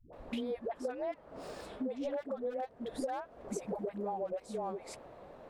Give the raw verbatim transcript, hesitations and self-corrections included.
vie personnelle. Mais je dirais qu'au-delà de tout ça, c'est complètement en relation avec